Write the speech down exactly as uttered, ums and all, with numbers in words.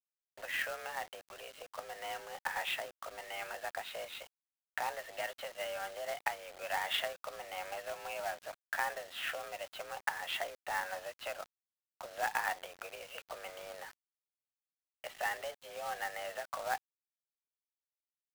bushumi haiguru ezi ikumi n'emwe aha shaha ikumi n'emwe z'akasheeshe kandi zigaruke zeeyongere ahaiguru aha shaha ikumi n'emwe z'omwebazyo kandi zishumire kimwe aha shaha itaano z'ekiro kuza aha diguri ezi ikumi n'ina. Esande egi yoona neeza kuba